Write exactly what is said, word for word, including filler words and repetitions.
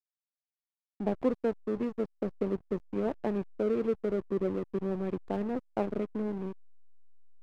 Va cursar estudis d'especialització en Història i Literatura Llatinoamericanes al Regne Unit.